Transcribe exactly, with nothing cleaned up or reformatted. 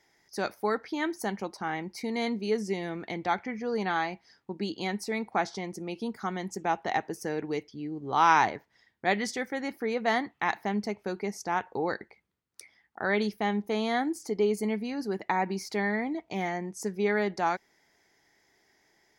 So at four p.m. Central Time, tune in via Zoom, and Doctor Julie and I will be answering questions and making comments about the episode with you live. Register for the free event at femtech focus dot org. Alrighty, Fem fans, today's interview is with Abby Stern and Severa Dog.